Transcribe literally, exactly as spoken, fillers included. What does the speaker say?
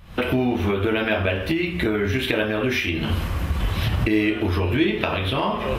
On trouve de la mer Baltique jusqu'à la mer de Chine. Et aujourd'hui, par exemple,